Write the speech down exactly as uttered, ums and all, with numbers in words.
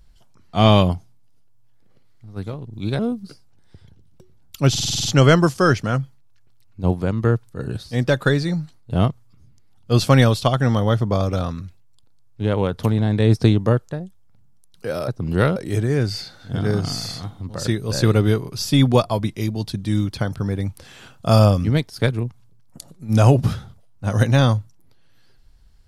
Oh. I was like, oh, you got those? It's November first, man. November first. Ain't that crazy? Yeah. It was funny. I was talking to my wife about... um. You got, what, twenty-nine days till your birthday? Yeah. Got some drugs? It is. It uh, is. We'll see, we'll see what I'll be, see what I'll be able to do, time permitting. Um, you make the schedule. Nope. Not right now.